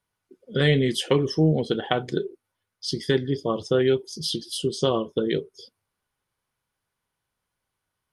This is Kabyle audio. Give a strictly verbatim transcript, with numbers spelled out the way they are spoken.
D ayen yettḥulfu telḥa-d seg tallit ɣer tayeḍ, seg tsuta ɣer tayeḍ.